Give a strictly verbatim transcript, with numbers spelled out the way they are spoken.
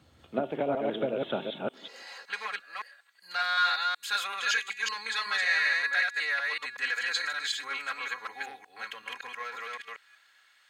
Να είστε καλά, καλησπέρα σας. Λοιπόν, να σας ρωτήσω εκεί ποιος νομίζαμε μετά και από την τελευταία συνάντηση του Έλληνα Πρωθυπουργού με τον Τούρκο Πρόεδρο